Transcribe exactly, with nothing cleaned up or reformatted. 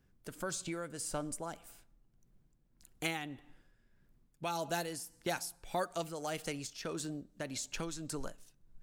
the first year of his son's life. And while that is, yes, part of the life that he's chosen, that he's chosen to live,